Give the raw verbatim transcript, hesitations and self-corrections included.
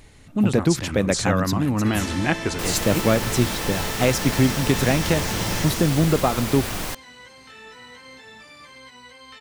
Und der Duftspender kam zum Einsatz. Es erfreuten sich der heißgekühlten Getränke und dem wunderbaren Duft